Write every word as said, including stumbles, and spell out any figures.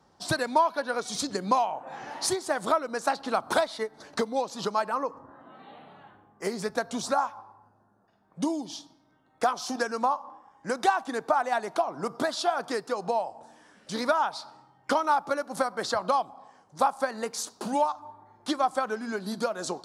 C'est des morts que je ressuscite des morts. Si c'est vrai le message qu'il a prêché, que moi aussi je m'aille dans l'eau. Et ils étaient tous là. douze. Quand soudainement, le gars qui n'est pas allé à l'école, le pêcheur qui était au bord du rivage, qu'on a appelé pour faire pêcheur d'hommes, va faire l'exploit qui va faire de lui le leader des autres.